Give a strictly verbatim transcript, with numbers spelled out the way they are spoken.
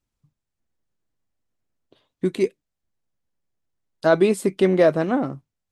क्योंकि अभी सिक्किम गया था ना।